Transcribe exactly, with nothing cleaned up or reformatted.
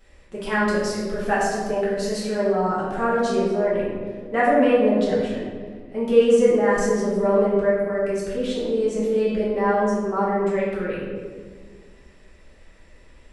The Countess, who professed to think her sister-in-law a prodigy of learning, never made an objection, and gazed at masses of Roman brickwork as patiently as if they had been mounds of modern drapery.